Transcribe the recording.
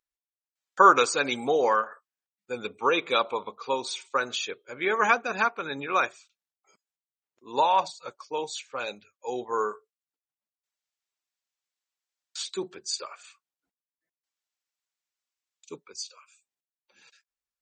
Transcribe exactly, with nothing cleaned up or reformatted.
hurt us any more than the breakup of a close friendship. Have you ever had that happen in your life? Lost a close friend over stupid stuff. Stupid stuff.